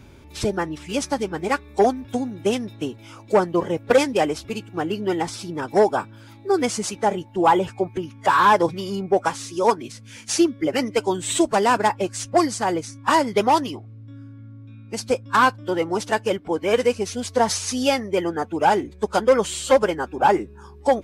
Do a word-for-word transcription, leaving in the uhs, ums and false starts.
se manifiesta de manera contundente cuando reprende al espíritu maligno en la sinagoga. No necesita rituales complicados ni invocaciones. Simplemente con su palabra expulsa al, al demonio. Este acto demuestra que el poder de Jesús trasciende lo natural, tocando lo sobrenatural, con